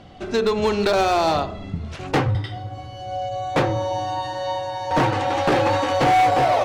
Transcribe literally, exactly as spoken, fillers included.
तेरे मुंडा